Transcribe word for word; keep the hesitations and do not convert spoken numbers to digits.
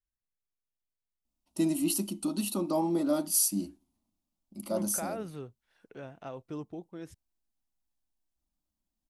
Tendo em vista que todos estão dando o melhor de si em No cada série. caso, é, ah, pelo pouco conhecimento